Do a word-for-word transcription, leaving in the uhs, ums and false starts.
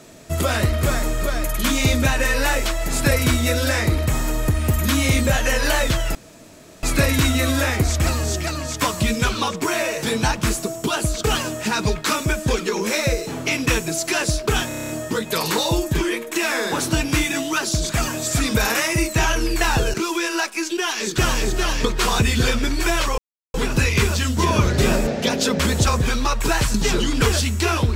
Bang, bang, bang. You ain't about that life, stay in your lane. You ain't about that life, stay in your lane. Fucking up my bread, then I get the bus. Have them coming for your head, in the discussion. Break the whole brick down, what's the need in rushing? See about eighty thousand dollars, blew it like it's nothing. Bacardi lemon marrow with the engine roaring. Got your bitch off in my passenger, you know she going.